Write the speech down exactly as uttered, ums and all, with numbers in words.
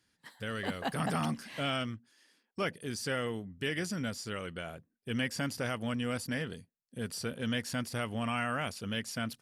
There we go. Donk, donk. Um, look, so big isn't necessarily bad. It makes sense to have one U S Navy. It's uh, it makes sense to have one I R S. It makes sense